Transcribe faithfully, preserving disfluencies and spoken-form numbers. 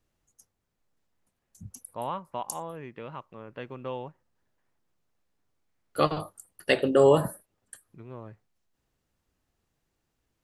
Có, võ thì tớ học ờ, taekwondo ấy. Có taekwondo á? Đúng rồi.